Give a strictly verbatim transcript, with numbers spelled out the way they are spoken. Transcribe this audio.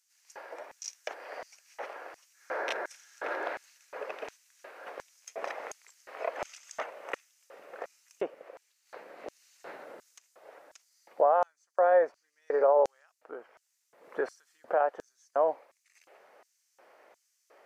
Wow, I'm surprised we made it all the way up with just a few patches of snow.